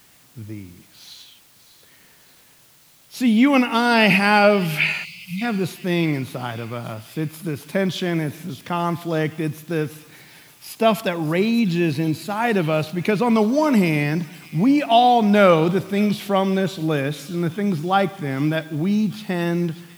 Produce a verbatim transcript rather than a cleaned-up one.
these. See, you and I have, have this thing inside of us. It's this tension, it's this conflict, it's this stuff that rages inside of us because on the one hand, we all know the things from this list and the things like them that we tend